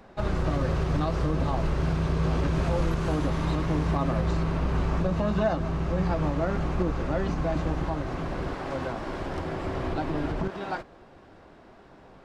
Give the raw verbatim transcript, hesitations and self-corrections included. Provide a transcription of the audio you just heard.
Sorry, not so tall. It's only for the local farmers. But for them, we have a very good, very special policy for them. Like, pretty like